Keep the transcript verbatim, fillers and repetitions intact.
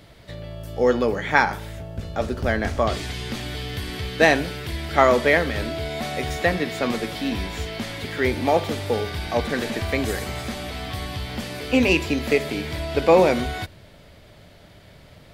or lower half, of the clarinet body. Then, Karl Behrmann extended some of the keys to create multiple alternative fingerings. In eighteen fifty, the Boehm